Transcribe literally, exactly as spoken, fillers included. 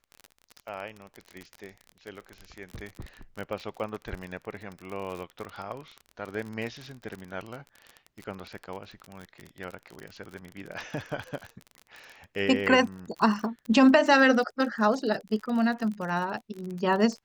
Ay, no, qué triste. Sé lo que se siente. Me pasó cuando terminé, por ejemplo, Doctor House. Tardé meses en terminarla y cuando se acabó así como de que, ¿y ahora qué voy a hacer de mi vida? ¿Qué crees? Em, Ajá. Yo empecé a ver Doctor House, la vi como una temporada y ya después